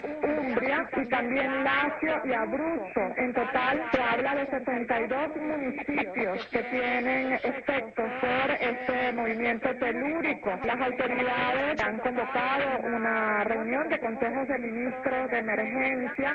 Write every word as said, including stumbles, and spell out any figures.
Umbria y también Lazio y Abruzzo. En total se habla de sesenta y dos municipios que tienen efectos por este movimiento telúrico. Las autoridades han convocado una reunión de consejos de ministros de emergencia